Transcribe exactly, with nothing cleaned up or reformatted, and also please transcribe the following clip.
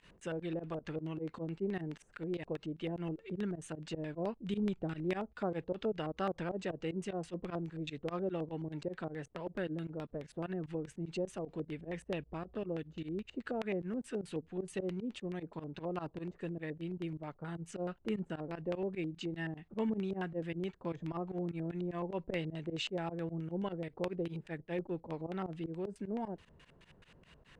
Țările bătrânului continent, scrie cotidianul Il Messaggero din Italia, care totodată atrage atenția asupra îngrijitoarelor românce care stau pe lângă persoane vârstnice sau cu diverse patologii și care nu sunt supuse niciunui control atunci când revin din vacanță din țara de origine. România a devenit coșmarul Uniunii Europene, deși are un număr record de infectări cu coronavirus, nu a